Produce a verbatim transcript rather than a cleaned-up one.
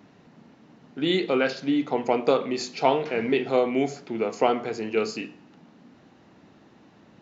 Lee allegedly confronted Miss Chung and made her move to the front passenger seat.